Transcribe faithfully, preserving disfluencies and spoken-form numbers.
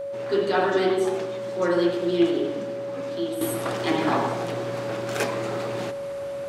good government, orderly community, peace, and health.